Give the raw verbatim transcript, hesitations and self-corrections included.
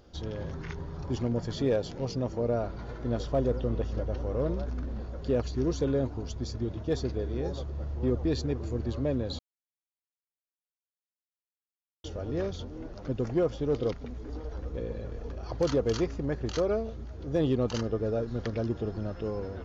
της νομοθεσίας όσον αφορά την ασφάλεια των ταχυμεταφορών και αυστηρούς ελέγχους στις ιδιωτικές εταιρείες, οι οποίες είναι επιφορτισμένες ασφαλείας με τον πιο αυστηρό τρόπο. Ε, από ό,τι απεδείχθη μέχρι τώρα δεν γινόταν με τον, με τον καλύτερο δυνατό